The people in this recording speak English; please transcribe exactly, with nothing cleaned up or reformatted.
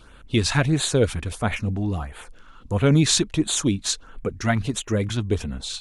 He has had his surfeit of fashionable life, not only sipped its sweets, but drank its dregs of bitterness.